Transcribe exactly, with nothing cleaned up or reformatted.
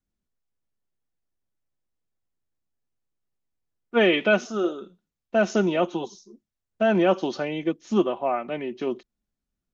对，但是但是你要组，但是你要组成一个字的话，那你就